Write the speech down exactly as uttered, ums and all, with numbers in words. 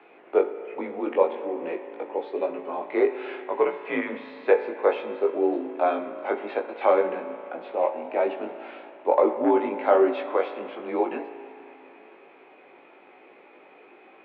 but we would like to broaden it across the London market. I've got a few sets of questions that will um, hopefully set the tone and, and start the engagement, but I would encourage questions from the audience.